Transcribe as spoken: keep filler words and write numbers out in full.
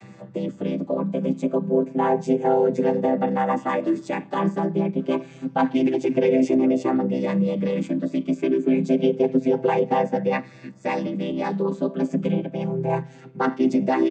ਤੇ ਫਰੀਦਕੋਟ ਦੇ ਵਿੱਚ ਕਪੂਰਥਲਾ ਜਲੰਧਰ ਬਰਨਾਲਾ ਸਾਈਡ ਤੁਸੀਂ ਚੈੱਕ ਕਰ ਸਕਦੇ ਹੋ, ਠੀਕ ਹੈ। ਬਾਕੀ ਇਹਦੇ ਵਿੱਚ ਗ੍ਰੈਜੂਏਸ਼ਨ ਹਮੇਸ਼ਾ ਮੰਗੀ ਜਾਂਦੀ ਹੈ। ਗ੍ਰੈਜੂਏਸ਼ਨ ਤੁਸੀਂ ਕਿਸੇ ਵੀ ਫੀਲਡ 'ਚ ਕੀਤੀ ਤੁਸੀਂ ਅਪਲਾਈ ਕਰ ਸਕਦੇ ਆ। ਸੈਲਰੀ ਵੀ ਜਾਂ ਦੋ ਸੌ ਪਲੱਸ ਗ੍ਰੇਡ ਪੇ ਹੁੰਦੇ ਆ। ਬਾਕੀ ਜਿੱਦਾਂ ਹੀ